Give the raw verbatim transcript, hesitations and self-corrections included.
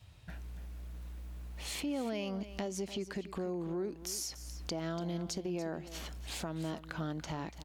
feeling as if you could grow roots down into the earth from that contact.